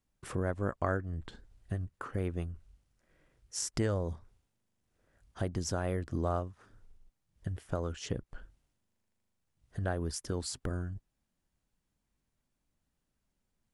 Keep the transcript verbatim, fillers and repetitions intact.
forever ardent and craving. Still, I desired love and fellowship, and I was still spurned.